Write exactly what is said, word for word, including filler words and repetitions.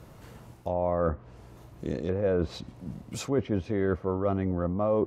are, it has switches here for running remote